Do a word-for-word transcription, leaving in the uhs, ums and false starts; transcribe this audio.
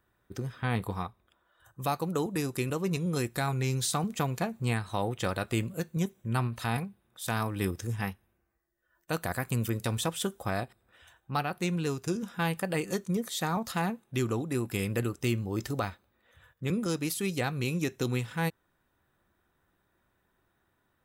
thứ hai của họ. Và cũng đủ điều kiện đối với những người cao niên sống trong các nhà hỗ trợ đã tiêm ít nhất năm tháng sau liều thứ hai. Tất cả các nhân viên chăm sóc sức khỏe mà đã tiêm liều thứ hai cách đây ít nhất sáu tháng đều đủ điều kiện để được tiêm mũi thứ ba. Những người bị suy giảm miễn dịch từ mười hai